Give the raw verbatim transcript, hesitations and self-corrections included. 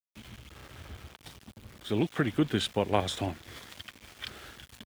Because it looked pretty good this spot last time.